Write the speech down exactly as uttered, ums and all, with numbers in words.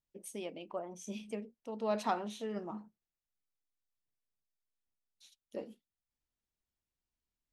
一次也没关系，就多多尝试嘛。对。